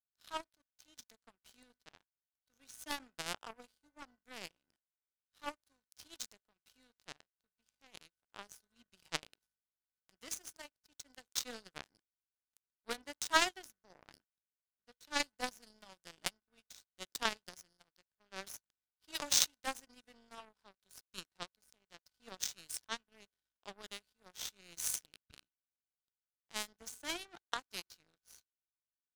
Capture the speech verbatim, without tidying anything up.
how to teach the computer to resemble our human brain, how to teach the computer to behave as we behave. And this is like teaching the children. When the child is born, the child doesn't know the language, the child doesn't know the colors, he or she doesn't even know how to speak, how to say that he or she is hungry or whether he or she is sleepy. And the same attitudes